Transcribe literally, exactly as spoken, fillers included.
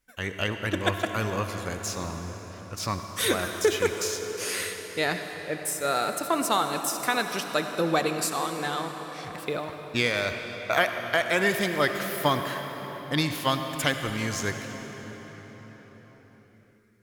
I I I loved I loved that song. That song slapped cheeks. Yeah, it's uh, it's a fun song. It's kind of just like the wedding song now, I feel. Yeah, I, I, anything like funk, any funk type of music